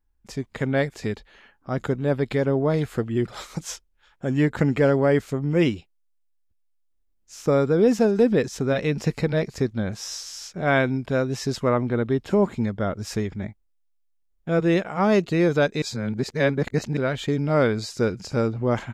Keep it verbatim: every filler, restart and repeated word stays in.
connected, I could never get away from you lots, and you couldn't get away from me. So there is a limit to that interconnectedness, and uh, this is what I'm going to be talking about this evening. Now, the idea of that is, and this actually knows that uh, we're